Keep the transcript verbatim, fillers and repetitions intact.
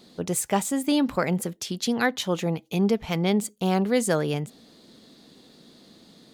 discusses the importance of teaching our children independence and resilience